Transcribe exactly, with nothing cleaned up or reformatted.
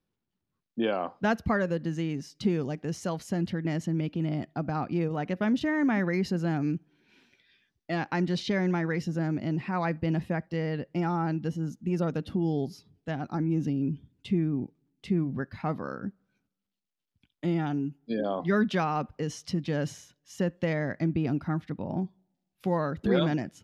Yeah. That's part of the disease too, like this self-centeredness and making it about you. Like if I'm sharing my racism, uh, I'm just sharing my racism and how I've been affected, and this is these are the tools that I'm using to to recover. And yeah. your job is to just sit there and be uncomfortable for three yeah. minutes.